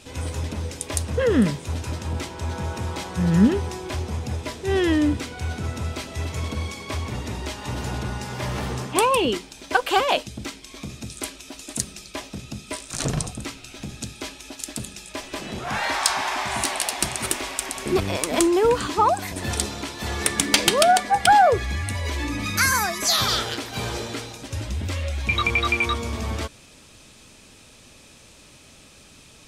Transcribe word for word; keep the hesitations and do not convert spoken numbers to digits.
Hmm. Hmm. Hmm. Hey! Okay! N a new home? Woo-hoo-hoo! Oh, yeah!